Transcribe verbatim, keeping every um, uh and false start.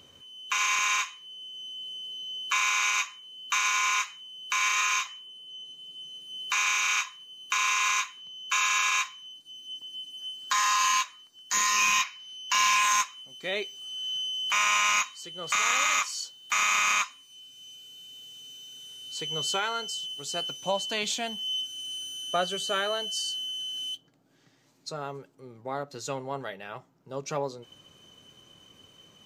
Okay. Signal silence. Signal silence. Reset the pulse station. Buzzer silence. So I'm wired up to zone one right now. No troubles in.